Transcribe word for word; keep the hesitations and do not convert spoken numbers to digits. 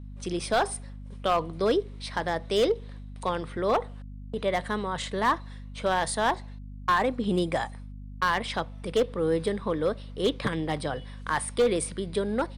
Chilli sauce, টক দই, সাদা তেল, কর্নফ্লোর, কেটে রাখা মশলা, সয়া সস আর ভিনিগার। আর সব থেকে প্রয়োজন হলো এই ঠান্ডা জল। আজকের রেসিপির জন্য